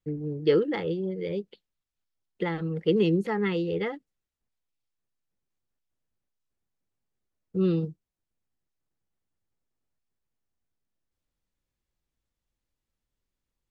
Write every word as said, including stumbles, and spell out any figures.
giữ lại để làm kỷ niệm sau này vậy đó. Ừ.